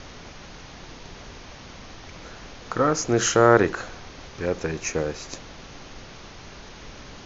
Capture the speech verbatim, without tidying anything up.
красный шарик пятая часть